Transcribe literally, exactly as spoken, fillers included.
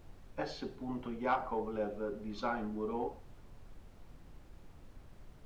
S. Jakovlev Design Bureau